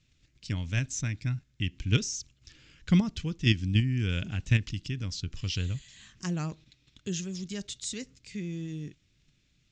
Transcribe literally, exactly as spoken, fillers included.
qui ont vingt-cinq ans et plus. Comment toi, tu es venu euh, à t'impliquer dans ce projet-là? Alors, je vais vous dire tout de suite que